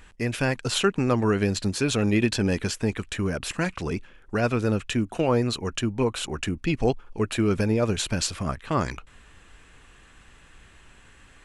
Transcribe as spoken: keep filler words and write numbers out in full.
In fact, a certain number of instances are needed to make us think of two abstractly, rather than of two coins, or two books, or two people, or two of any other specified kind.